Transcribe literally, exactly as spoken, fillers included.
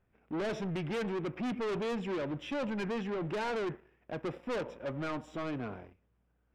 The lesson begins with the people of Israel, the children of Israel gathered at the foot of Mount Sinai.